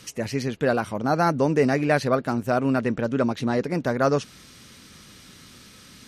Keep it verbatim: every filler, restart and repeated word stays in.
Así se espera la jornada, donde en Águila se va a alcanzar una temperatura máxima de treinta grados.